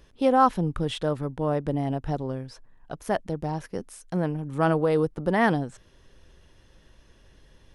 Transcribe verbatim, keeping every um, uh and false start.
He had often pushed over boy banana peddlers, upset their baskets, and then had run away with the bananas.